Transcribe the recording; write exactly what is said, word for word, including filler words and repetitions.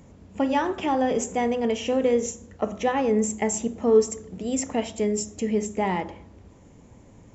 For young Keller is standing on the shoulders of giants as he posed these questions to his dad.